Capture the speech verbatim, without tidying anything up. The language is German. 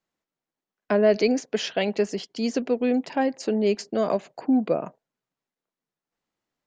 Allerdings beschränkte sich diese Berühmtheit zunächst nur auf Kuba.